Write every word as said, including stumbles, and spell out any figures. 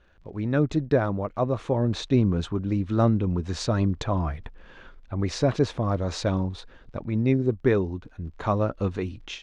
but we noted down what other foreign steamers would leave London with the same tide, and we satisfied ourselves that we knew the build and colour of each.